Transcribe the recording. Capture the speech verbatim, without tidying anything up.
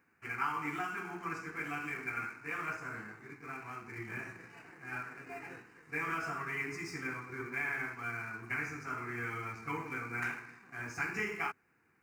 நான் எல்லாத்தையும் மூக்கோட ஸ்டெப் எல்லாத்துலயும் இருக்கிறேன். தேவராஜ் சார் இருக்கிறாங்களான்னு தெரியல. தேவராஜ் சாருடைய என்சிசியில் வந்து இருந்தேன், கணேசன் சாருடைய ஸ்கவுட்ல இருந்தேன், சஞ்சய்